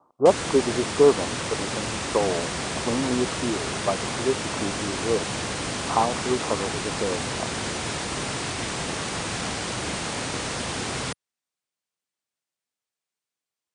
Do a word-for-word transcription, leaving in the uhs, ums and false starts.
Rested disturbance within his soul plainly appeared by the solicitude he wished how to recover his affairs again.